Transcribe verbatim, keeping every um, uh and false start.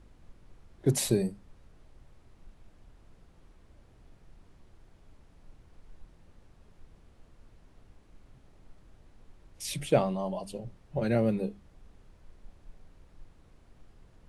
그치. 쉽지 않아, 맞아. 왜냐면은,